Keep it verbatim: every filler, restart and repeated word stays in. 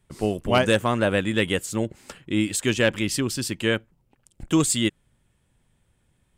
pour, pour ouais. défendre la vallée de la Gatineau. Et ce que j'ai apprécié aussi, c'est que tous y